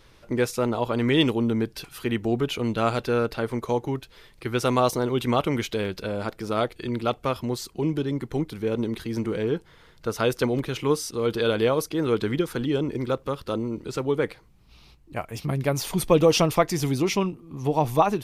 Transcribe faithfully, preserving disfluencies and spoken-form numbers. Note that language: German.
Gestern auch eine Medienrunde mit Freddy Bobic und da hat der Tayfun Korkut gewissermaßen ein Ultimatum gestellt. Er hat gesagt, in Gladbach muss unbedingt gepunktet werden im Krisenduell. Das heißt, im Umkehrschluss, sollte er da leer ausgehen, sollte er wieder verlieren in Gladbach, dann ist er wohl weg. Ja, ich meine, ganz Fußball-Deutschland fragt sich sowieso schon, worauf wartet